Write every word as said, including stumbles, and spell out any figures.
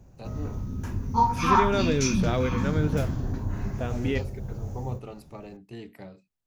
¿Qué sería una medusa? Ah, bueno, una medusa también. Las que son como transparenticas.